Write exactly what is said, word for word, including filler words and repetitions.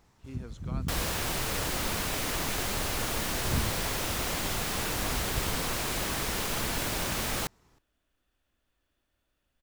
He has gone